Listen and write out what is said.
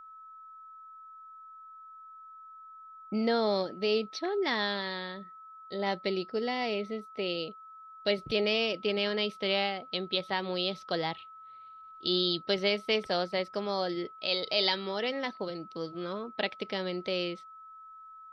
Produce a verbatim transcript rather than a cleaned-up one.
No, de hecho la, la película es este, pues tiene, tiene una historia, empieza muy escolar. Y pues es eso, o sea, es como el, el, el amor en la juventud, ¿no? Prácticamente es.